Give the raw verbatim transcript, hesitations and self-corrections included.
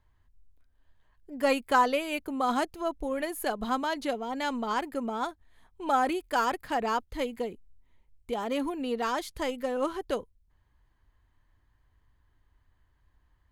ગઈકાલે એક મહત્ત્વપૂર્ણ સભામાં જવાના માર્ગમાં મારી કાર ખરાબ થઈ ગઈ ત્યારે હું નિરાશ થઈ ગયો હતો.